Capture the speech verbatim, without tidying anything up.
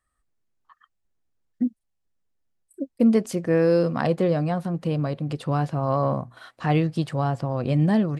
근데 지금 아이들 영양 상태 막 이런 게 좋아서 발육이 좋아서 옛날